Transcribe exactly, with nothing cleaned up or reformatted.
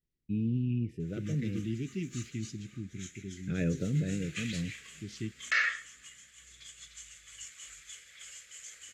Isso, exatamente. No Mercado Livre eu tenho confiança de comprar, por exemplo. Ah, eu também, eu também. Eu sei que